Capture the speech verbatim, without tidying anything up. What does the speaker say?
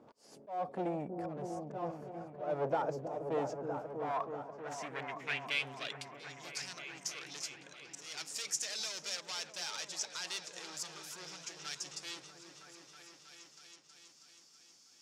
sparkly kind of stuff, whatever that stuff is, but especially when you're playing games like... I've fixed it a little bit right there. I just added, it was on the four hundred ninety-two.